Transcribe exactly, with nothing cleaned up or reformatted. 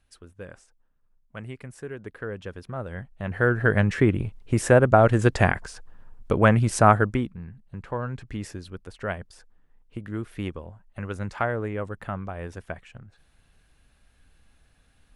was this. When he considered the courage of his mother, and heard her entreaty, he set about his attacks. But when he saw her beaten, and torn to pieces with the stripes, he grew feeble, and was entirely overcome by his affections.